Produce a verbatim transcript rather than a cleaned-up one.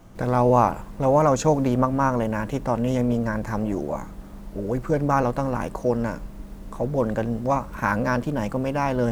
แต่เราอะเราว่าเราโชคดีมากๆเลยนะที่ตอนนี้ยังมีงานทำอยู่อะโอ้ยเพื่อนบ้านเราตั้งหลายคนอะเขาบ่นกันว่าหางานที่ไหนก็ไม่ได้เลย